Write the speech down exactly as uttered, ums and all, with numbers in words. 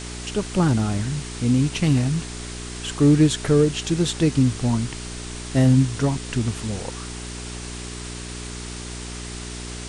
a flat iron in each hand, screwed his courage to the sticking point, and dropped to the floor.